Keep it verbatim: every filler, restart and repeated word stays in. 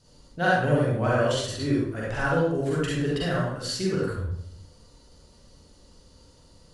Not knowing what else to do, I paddled over to the town of Steilacoom.